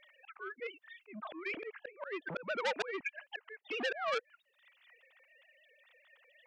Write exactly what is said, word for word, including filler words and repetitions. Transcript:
including mixing rates at a minimum wage to fifteen an hour.